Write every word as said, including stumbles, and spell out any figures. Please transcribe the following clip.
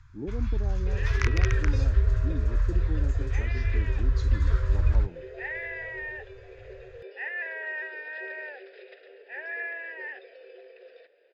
నిరంతరాయ విరాక్రమణ ఈ ఒత్తిడి పోరాటం సాగించే యోధుడి స్వభావం.